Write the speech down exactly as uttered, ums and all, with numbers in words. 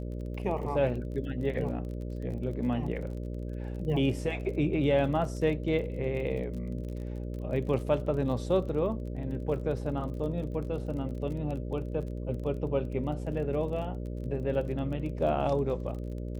Qué horror. ¿Sabes? Lo que más llega. Sí, es lo que más llega. Y, sé que, y, y además sé que eh, ahí por falta de nosotros, en el puerto de San Antonio, el puerto de San Antonio es el puerto, el puerto por el que más sale droga desde Latinoamérica a Europa.